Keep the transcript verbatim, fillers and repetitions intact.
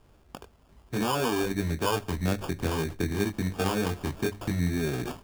The hour rig in the Gulf of Mexico is beginning to